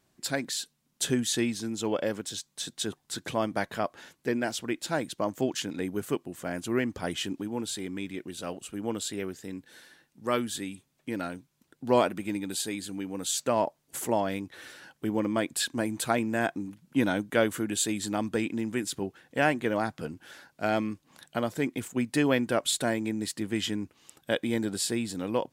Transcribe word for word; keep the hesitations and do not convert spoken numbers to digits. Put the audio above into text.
takes two seasons or whatever to, to to to climb back up, then that's what it takes. But unfortunately, we're football fans. We're impatient. We want to see immediate results. We want to see everything rosy, you know, right at the beginning of the season. We want to start flying. We want to make, maintain that and, you know, go through the season unbeaten, invincible. It ain't going to happen. Um, and I think if we do end up staying in this division at the end of the season, a lot